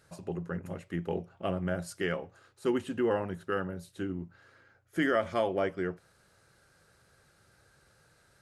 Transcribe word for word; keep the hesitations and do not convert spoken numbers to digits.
possible to brainwash people on a mass scale. So we should do our own experiments to figure out how likely or